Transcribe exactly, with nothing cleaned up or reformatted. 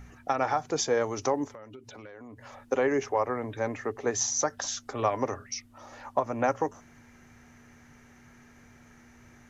And I have to say I was dumbfounded to learn that Irish Water intends to replace six kilometres of a network